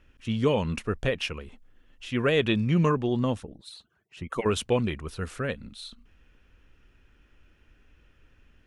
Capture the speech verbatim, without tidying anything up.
She yawned perpetually. She read innumerable novels. She corresponded with her friends.